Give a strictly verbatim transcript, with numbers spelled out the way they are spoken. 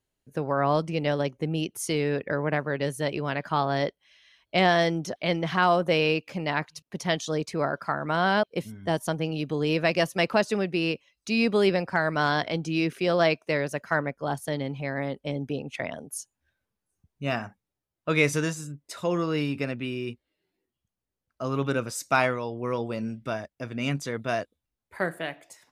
the world, you know, like the meat suit or whatever it is that you want to call it, and and how they connect potentially to our karma, if mm. that's something you believe. I guess my question would be, do you believe in karma, and do you feel like there's a karmic lesson inherent in being trans? Yeah. Okay, so this is totally going to be a little bit of a spiral whirlwind but of an answer, but perfect.